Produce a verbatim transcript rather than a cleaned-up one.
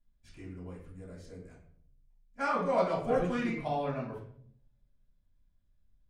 Just gave it away. Forget I said that. Oh, God, no. Fourth leading caller number